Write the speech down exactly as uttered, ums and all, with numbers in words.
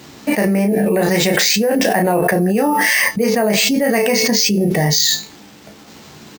les dejeccions en el camió des de l'eixida d'aquestes cintes.